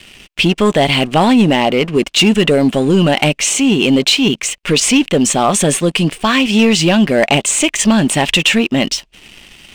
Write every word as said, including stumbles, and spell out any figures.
People that had volume added with Juvederm Voluma X C in the cheeks perceived themselves as looking five years younger at six months after treatment.